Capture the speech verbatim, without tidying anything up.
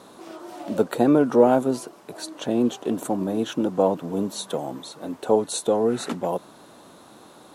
The camel drivers exchanged information about windstorms and told stories about